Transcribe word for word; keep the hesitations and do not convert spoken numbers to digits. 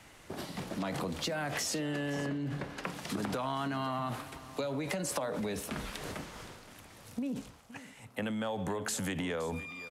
Michael Jackson, Madonna. Well, we can start with me. In a Mel Brooks video,